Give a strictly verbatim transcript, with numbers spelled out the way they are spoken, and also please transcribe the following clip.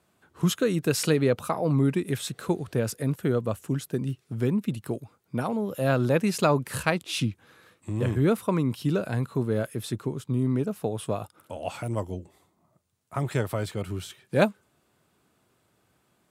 Husker I, da Slavia Prag mødte F C K, deres anfører var fuldstændig vanvittig god? Navnet er Ladislav Krejci. Mm. Jeg hører fra mine kilder, at han kunne være F C K's nye midterforsvar. Åh, oh, han var god. Ham kan jeg faktisk godt huske. Ja.